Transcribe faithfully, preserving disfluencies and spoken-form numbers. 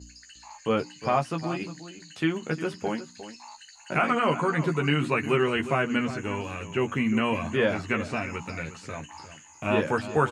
but possibly two at this point. I don't know. According to the news, like literally five minutes ago, uh, Joakim Noah yeah. is going to sign with the Knicks. So uh, yeah. for sports.